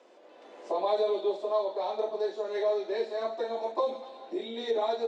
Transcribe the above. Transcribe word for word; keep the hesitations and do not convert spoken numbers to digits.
సమాజంలో చూస్తున్నాం. ఒక ఆంధ్రప్రదేశ్ అనే కాదు, దేశవ్యాప్తంగా మొత్తం ఢిల్లీ రాజ